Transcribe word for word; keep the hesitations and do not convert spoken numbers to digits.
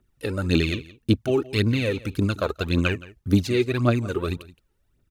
എന്ന നിലയിൽ ഇപ്പോൾ എന്നെ ഏൽപ്പിക്കുന്ന കർത്തവ്യങ്ങൾ വിജയകരമായി നിർവഹിക്കാൻ